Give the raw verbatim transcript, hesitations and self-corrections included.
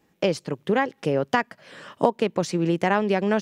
estructural, que é o T A C, o que posibilitará un diagnóstico